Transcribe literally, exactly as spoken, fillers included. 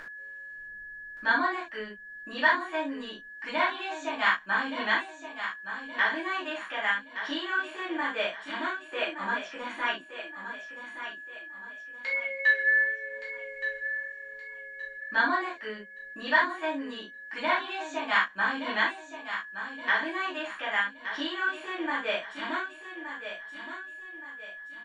まもなくにばん線に下り列車が参ります。危ないですから黄色い線まで下がってお待ちください。まもなくにばん線に下り列車が参ります。危ないですから黄色い線まで下がって